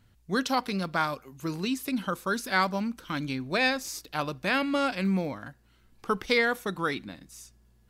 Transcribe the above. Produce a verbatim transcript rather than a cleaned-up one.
We're talking about releasing her first album, Kanye West, Alabama, and more. Prepare for greatness.